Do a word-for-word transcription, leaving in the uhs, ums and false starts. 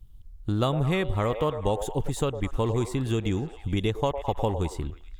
লম্হে ভাৰতত বক্স অফিচত বিফল হৈছিল যদিও বিদেশত সফল হৈছিল।